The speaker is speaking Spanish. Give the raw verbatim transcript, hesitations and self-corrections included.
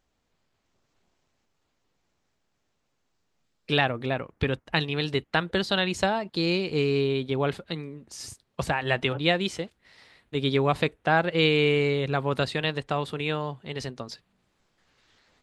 Claro, claro, pero al nivel de tan personalizada que eh, llegó al... en- s- o sea, la teoría dice de que llegó a afectar eh, las votaciones de Estados Unidos en ese entonces.